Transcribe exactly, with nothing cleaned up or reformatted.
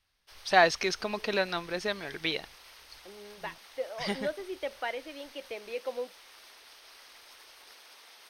O sea, es que es como que los nombres se me olvidan. Va, te, oh, no sé si te parece bien que te envíe como un